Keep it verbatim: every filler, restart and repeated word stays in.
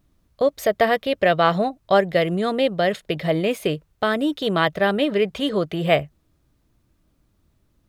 उपसतह के प्रवाहों और गर्मियों में बर्फ पिघलने से पानी की मात्रा में वृद्धि होती है।